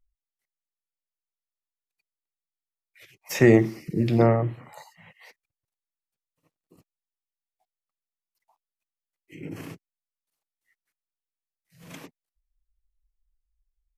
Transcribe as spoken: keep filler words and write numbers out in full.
Sì, il...